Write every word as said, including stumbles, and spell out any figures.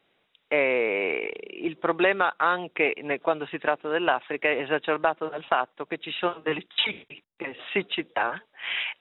Eh, il problema anche nel, quando si tratta dell'Africa è esacerbato dal fatto che ci sono delle cicliche siccità